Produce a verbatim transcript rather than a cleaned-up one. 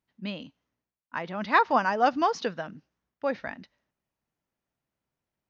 Me. I don't have one. I love most of them. Boyfriend.